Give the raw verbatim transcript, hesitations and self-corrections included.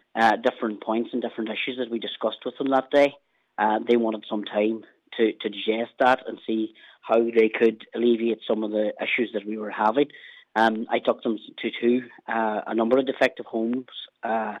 uh, different points and different issues that we discussed with them that day. Uh, they wanted some time to, to digest that and see how they could alleviate some of the issues that we were having. Um, I took them to two, uh, a number of defective homes uh,